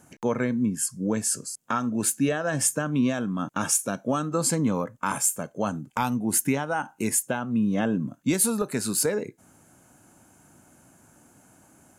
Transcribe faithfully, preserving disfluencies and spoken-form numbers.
corre mis huesos. Angustiada está mi alma. ¿Hasta cuándo, Señor? ¿Hasta cuándo? Angustiada está mi alma. Y eso es lo que sucede.